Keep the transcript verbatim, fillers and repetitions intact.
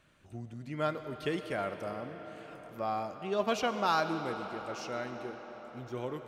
حدودی من اوکی کردم و قیافش هم معلومه دیگه، قشنگ اینجاها رو